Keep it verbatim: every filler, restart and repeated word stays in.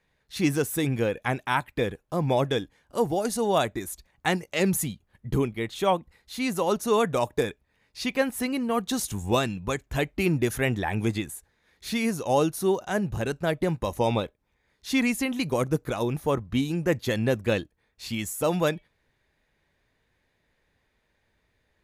She is a singer, an actor, a model, a voiceover artist, an M C. Don't get shocked, she is also a doctor. She can sing in not just one but thirteen different languages. She is also an Bharatnatyam performer. She recently got the crown for being the Jannat Girl. She is someone